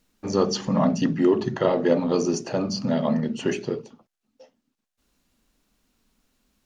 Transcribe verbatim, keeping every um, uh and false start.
Einsatz von Antibiotika werden Resistenzen herangezüchtet.